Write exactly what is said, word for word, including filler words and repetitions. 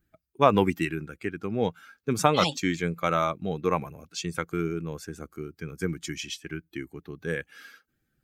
は伸びているんだけれども、でもさんがつ中旬からもうドラマの新作の制作っていうのは全部中止してるっていうことで、